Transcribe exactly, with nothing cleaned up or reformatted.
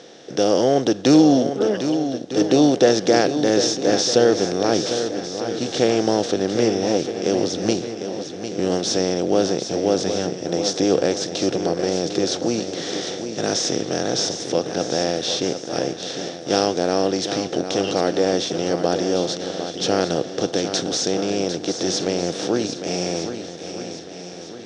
The on the dude, the dude, the dude that's got that's that's serving life. He came off and admitted, hey, it was me. You know what I'm saying? It wasn't it wasn't him, and they still executed my man's this week. And I said, man, that's some fucked up ass shit. Like, y'all got all these people, Kim Kardashian and everybody else, trying to put their two cents in to get this man free, and